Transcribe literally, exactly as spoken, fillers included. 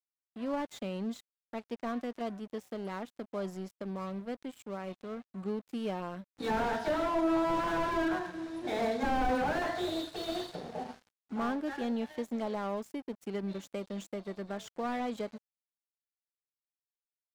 You a change, praktikante tradite së lashtë të poezisë të mangëve të quajtur Gutia. Mangët janë një fis nga Laosi, të cilët mbështeten Shtetet e Bashkuara gjatë